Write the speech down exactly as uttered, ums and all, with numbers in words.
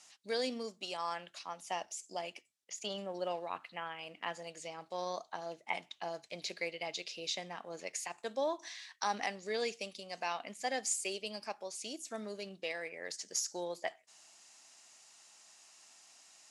really move beyond concepts like seeing the Little Rock Nine as an example of ed- of integrated education that was acceptable, um, and really thinking about, instead of saving a couple seats, removing barriers to the schools that